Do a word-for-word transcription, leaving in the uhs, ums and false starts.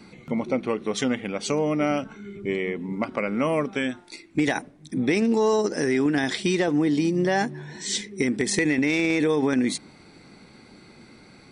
¿Cómo están tus actuaciones en la zona? Eh, ¿Más para el norte? Mira, vengo de una gira muy linda. Empecé en enero, bueno, y